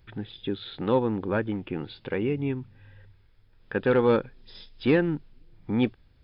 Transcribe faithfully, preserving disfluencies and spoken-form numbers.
с новым гладеньким строением, которого стен не